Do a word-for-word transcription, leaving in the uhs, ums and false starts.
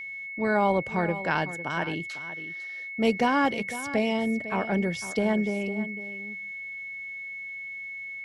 We're all a part of God's body. May God expand our understanding